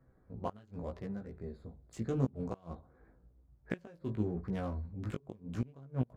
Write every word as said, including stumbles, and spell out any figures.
많아진 것 같아, 옛날에 비해서. 지금은 뭔가 회사에서도 그냥 무조건 누군가 한 명